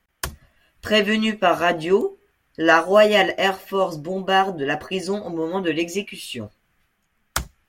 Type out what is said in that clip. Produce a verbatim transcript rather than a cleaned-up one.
Prévenue par radio, la Royal Air Force bombarde la prison au moment de l'exécution.